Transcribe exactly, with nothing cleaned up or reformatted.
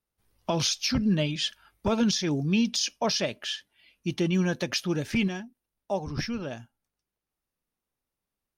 Els chutneys poden ser humits o secs i tenir una textura fina o gruixuda.